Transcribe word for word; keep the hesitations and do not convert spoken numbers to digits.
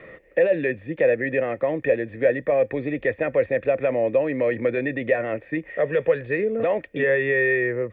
Elle, elle l'a dit qu'elle avait eu des rencontres, puis elle a dit, allez poser les questions à Paul Saint-Pierre Plamondon. Il m'a, il m'a donné des garanties. Elle ne voulait pas le dire, là? Donc, il, il, il